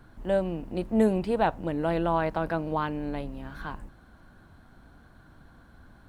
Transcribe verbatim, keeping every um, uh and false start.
เริ่มนิดนึงที่แบบเหมือนลอยๆตอนกลางวันอะไรอย่างเงี้ยค่ะ